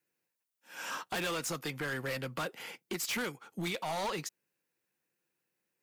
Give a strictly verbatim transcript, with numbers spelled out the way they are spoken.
I know that's something very random, but it's true. We all ex-